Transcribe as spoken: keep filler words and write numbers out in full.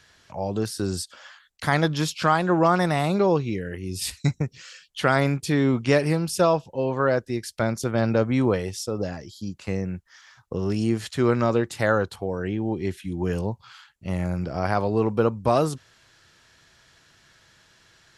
Aldis is kind of just trying to run an angle here. He's trying to get himself over at the expense of N W A so that he can leave to another territory, if you will, and uh, have a little bit of buzz